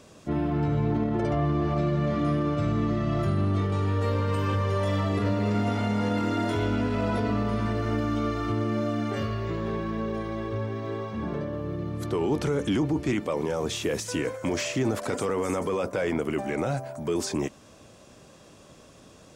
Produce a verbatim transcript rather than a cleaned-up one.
В то утро Любу переполняло счастье. Мужчина, в которого она была тайно влюблена, был с ней.